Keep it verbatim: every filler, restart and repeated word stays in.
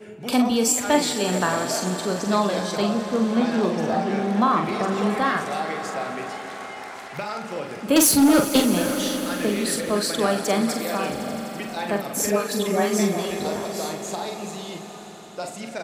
It can be especially embarrassing to acknowledge that you feel miserable and your mom telling you that. This new image that you're supposed to identify with, that's supposed to resonate with us.